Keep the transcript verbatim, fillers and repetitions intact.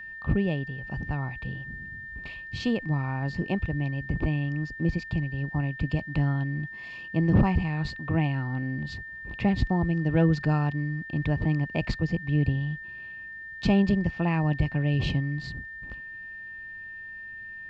creative authority. She it was who implemented the things Missus Kennedy wanted to get done in the White House grounds, transforming the Rose Garden into a thing of exquisite beauty, changing the flower decorations,